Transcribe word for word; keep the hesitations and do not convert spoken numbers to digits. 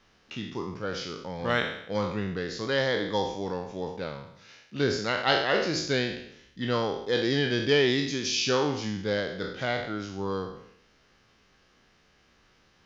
keep putting pressure on right. on Green Bay. So they had to go for it on fourth down. Listen, I, I, I just think, you know, at the end of the day, it just shows you that the Packers were